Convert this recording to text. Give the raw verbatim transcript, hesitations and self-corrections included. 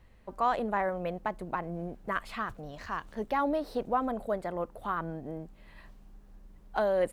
แล้วก็ environment ปัจจุบันณฉากนี้ค่ะคือแก้วไม่คิดว่ามันควรจะลดความเอ่อ